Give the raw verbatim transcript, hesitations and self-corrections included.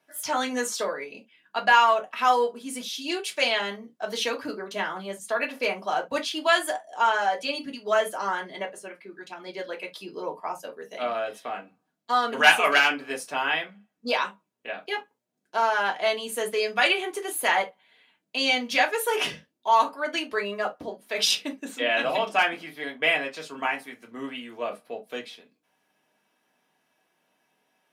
was telling this story about how he's a huge fan of the show Cougar Town. He has started a fan club, which he was, uh, Danny Pudi was on an episode of Cougar Town. They did like a cute little crossover thing. Oh, that's fun. Um, Ra- around this time? Yeah. Yeah. Yep. Uh, and he says they invited him to the set, and Jeff is like awkwardly bringing up Pulp Fiction. Yeah, the whole time he keeps being like, man, that just reminds me of the movie you love, Pulp Fiction.